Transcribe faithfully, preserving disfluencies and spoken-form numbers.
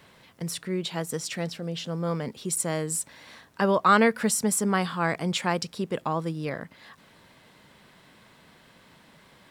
And Scrooge has this transformational moment. He says, "I will honor Christmas in my heart and try to keep it all the year.